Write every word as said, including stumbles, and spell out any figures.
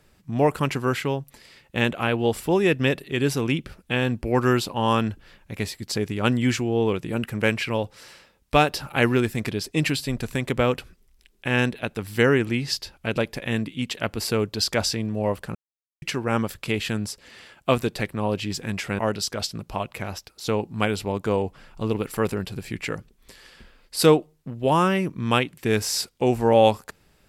more controversial, and I will fully admit it is a leap and borders on, I guess you could say, the unusual or the unconventional, but I really think it is interesting to think about, and at the very least, I'd like to end each episode discussing more of kind of future ramifications of the technologies and trends are discussed in the podcast, so might as well go a little bit further into the future. So why might this overall